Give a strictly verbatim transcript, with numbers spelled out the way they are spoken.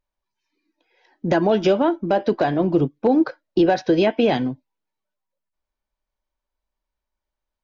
De molt jove va tocar en un grup punk i va estudiar piano.